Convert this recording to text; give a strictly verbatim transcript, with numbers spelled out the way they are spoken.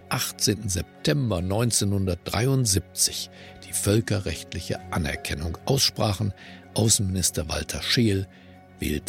achtzehnten September neunzehnhundertdreiundsiebzig die völkerrechtliche Anerkennung aussprachen. Außenminister Walter Scheel wählte